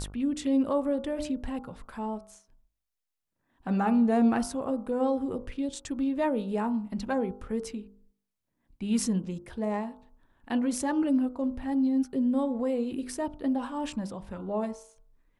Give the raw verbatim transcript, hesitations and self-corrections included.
disputing over a dirty pack of cards. Among them I saw a girl who appeared to be very young and very pretty, decently clad, and resembling her companions in no way except in the harshness of her voice,